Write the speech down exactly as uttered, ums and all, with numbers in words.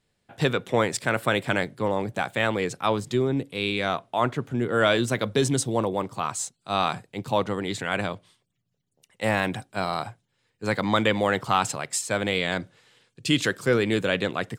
pivot point, it's kind of funny, kind of going along with that family, is I was doing a uh, entrepreneur, or uh, it was like a business one oh one class uh, in college over in Eastern Idaho. And uh, it was like a Monday morning class at like seven a.m. The teacher clearly knew that I didn't like the